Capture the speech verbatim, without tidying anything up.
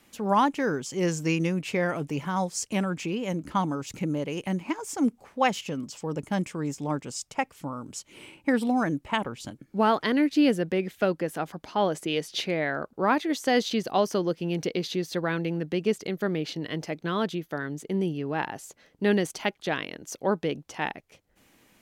Rogers is the new chair of the House Energy and Commerce Committee and has some questions for the country's largest tech firms. Here's Lauren Patterson. While energy is a big focus of her policy as chair, Rogers says she's also looking into issues surrounding the biggest information and technology firms in the U S, known as tech giants or big tech.